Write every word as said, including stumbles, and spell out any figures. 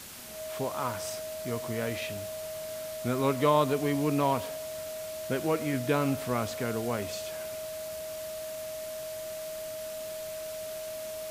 for us, your creation. And that, Lord God, that we would not let what you've done for us go to waste.